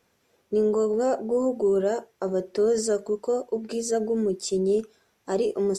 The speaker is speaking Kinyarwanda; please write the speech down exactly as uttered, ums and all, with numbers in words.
ni ngombwa guhugura abatoza kuko ubwiza bw'umukinnyi ari umusaruro